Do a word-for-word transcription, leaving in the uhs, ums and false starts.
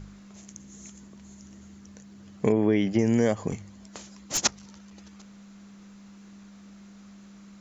выйди нахуй